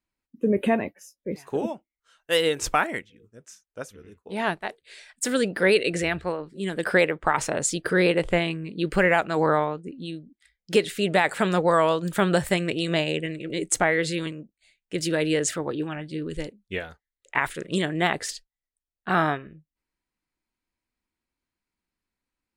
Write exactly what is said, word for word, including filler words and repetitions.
the mechanics, basically. Cool. It inspired you. That's that's really cool. Yeah, that it's a really great example of, you know, the creative process. You create a thing, you put it out in the world, you get feedback from the world and from the thing that you made, and it inspires you and gives you ideas for what you want to do with it. Yeah. After, you know, next. Um